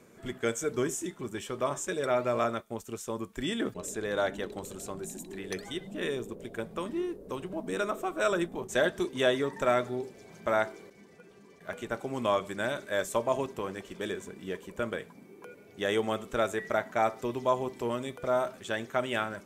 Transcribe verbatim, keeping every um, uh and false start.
Duplicantes é dois ciclos. Deixa eu dar uma acelerada lá na construção do trilho. Vou acelerar aqui a construção desses trilhos aqui, porque os duplicantes estão de, tão de bobeira na favela aí, pô. Certo? E aí eu trago pra... Aqui tá como nove, né? É só barrotone aqui, beleza. E aqui também. E aí eu mando trazer pra cá todo o barrotone pra já encaminhar, né?